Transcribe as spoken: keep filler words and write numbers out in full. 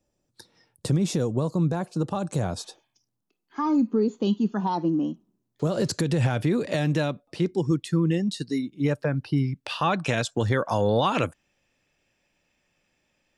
Tamisha, welcome back to the podcast. Hi, Bruce. Thank you for having me. Well, it's good to have you. And uh, people who tune in to the E F M P podcast will hear a lot of